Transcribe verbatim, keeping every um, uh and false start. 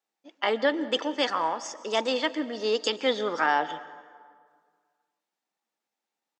Elle donne des conférences et a déjà publié quelques ouvrages.